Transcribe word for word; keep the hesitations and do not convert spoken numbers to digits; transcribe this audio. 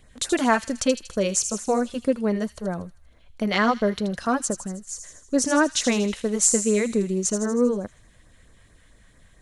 which would have to take place before he could win the throne, and Albert, in consequence, was not trained for the severe duties of a ruler.